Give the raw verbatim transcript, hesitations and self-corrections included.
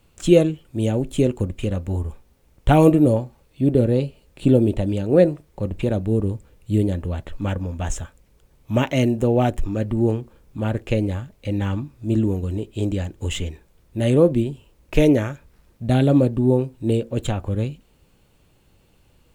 achiel mia auchiel kod piero aboro. Taond no yudore kilomita mia ang'wen kod piero aboro yo nyandwat mar Mombasa, ma en dho wath maduong' mar Kenya e nam miluongo ni Indian Ocean. Nairobi, Kenya, dala maduong' ne ochakore